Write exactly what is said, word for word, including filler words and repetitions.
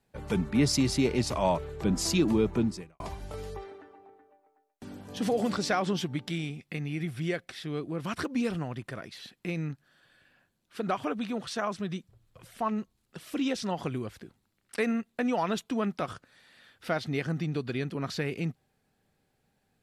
b c c s a punt co punt z a. So vanoggend gesels ons 'n bietjie en hierdie week so oor wat gebeur na die kruis. En vandag wil ek 'n bietjie omgesels met die van vrees na geloof toe. En in Johannes twintig vers negentien tot drieëntwintig sê hy, en